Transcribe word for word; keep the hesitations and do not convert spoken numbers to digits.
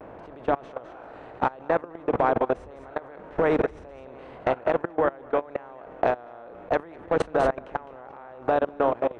T B Joshua, I never read the Bible the same. I never pray the same. And everywhere I go now, uh, every person that I encounter, I let them know, hey,